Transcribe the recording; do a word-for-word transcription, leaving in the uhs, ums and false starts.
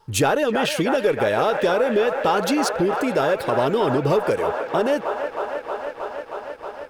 જ્યારે અમે શ્રીનગર ગયા ત્યારે મેં તાજી સ્ફૂર્તિદાયક હવાનો અનુભવ કર્યો અને